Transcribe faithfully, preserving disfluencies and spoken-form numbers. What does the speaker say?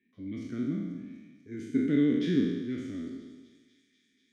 con más calma, este, pero chido, ya sabes.